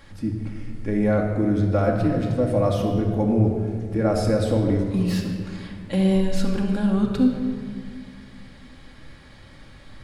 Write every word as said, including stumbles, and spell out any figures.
Se tem a curiosidade, a gente vai falar sobre como ter acesso ao livro. Isso. É sobre um garoto